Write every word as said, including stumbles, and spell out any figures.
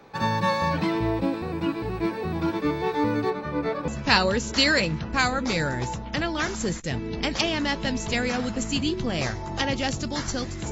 Power steering, power mirrors, an alarm system, an A M F M stereo with a C D player, an adjustable tilt